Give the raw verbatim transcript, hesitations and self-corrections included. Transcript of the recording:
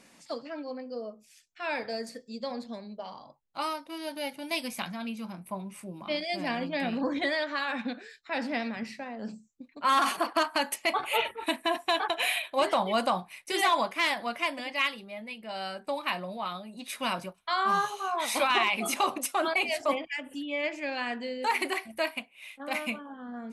有看过那个哈尔的城移动城堡。啊，对对对，就那个想象力就很丰富对，嘛。那个想象力对确实很丰富，我觉得那个哈尔哈尔确实还蛮帅的。啊，对，我懂，我懂。就对像我看我看哪吒里面那个东海龙王一出来，我就啊、啊，帅，就就然后那个谁那种，他爹是吧？对对对对对对对。啊，